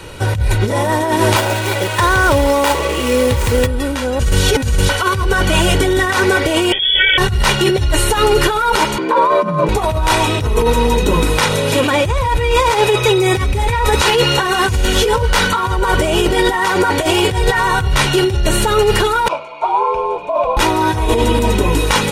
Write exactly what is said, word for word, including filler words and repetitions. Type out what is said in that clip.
love, and I want you to know. Oh my baby love, my baby love, you make the song come. Oh boy, oh boy, you're my every, everything that I could ever dream of. You are my baby love, my baby love, you make the song come.